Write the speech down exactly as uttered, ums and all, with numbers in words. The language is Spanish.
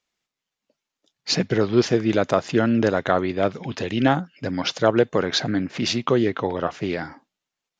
Se produce dilatación de la cavidad uterina, demostrable por examen físico y ecografía.